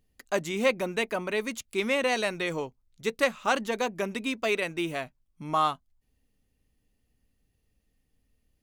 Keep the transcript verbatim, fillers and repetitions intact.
ਅਜਿਹੇ ਗੰਦੇ ਕਮਰੇ ਵਿੱਚ ਕਿਵੇਂ ਰਹਿ ਲੈਂਦੇ ਹੋ ਜਿੱਥੇ ਹਰ ਜਗ੍ਹਾ ਗੰਦਗੀ ਪਈ ਰਹਿੰਦੀ ਹੈ? ਮਾਂ